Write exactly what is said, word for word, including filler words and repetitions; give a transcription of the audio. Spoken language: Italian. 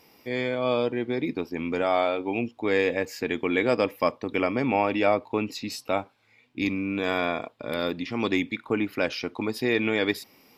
E ho reperito sembra comunque essere collegato al fatto che la memoria consista in, eh, eh, diciamo, dei piccoli flash, è come se noi avessimo